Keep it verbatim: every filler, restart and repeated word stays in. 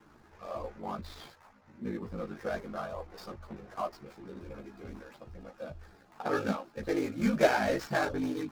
uh, wants, maybe with another Dragon Isle, some coming consummate that they're going to be doing there or something like that. I don't know. If any of you guys have any